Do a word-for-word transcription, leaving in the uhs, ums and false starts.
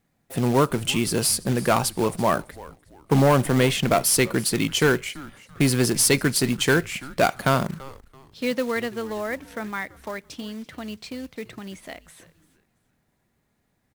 and work of Jesus in the Gospel of Mark. For more information about Sacred City Church, please visit sacred city church dot com. Hear the word of the Lord from Mark fourteen, twenty-two through twenty-six.